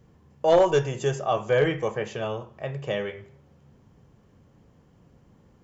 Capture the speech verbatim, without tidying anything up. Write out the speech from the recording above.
all the teachers are very professional and caring